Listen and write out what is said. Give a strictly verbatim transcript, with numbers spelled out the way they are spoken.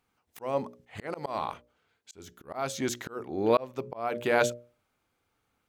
from Panama. Says, gracias, Kurt. Love the podcast.